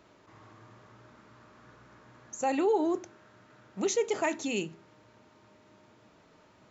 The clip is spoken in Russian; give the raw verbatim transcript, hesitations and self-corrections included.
салют вышлите хоккей